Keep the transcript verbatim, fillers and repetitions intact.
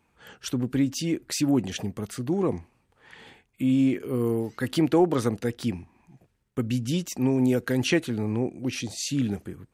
чтобы прийти к сегодняшним процедурам и э, каким-то образом таким победить, ну, не окончательно, но очень сильно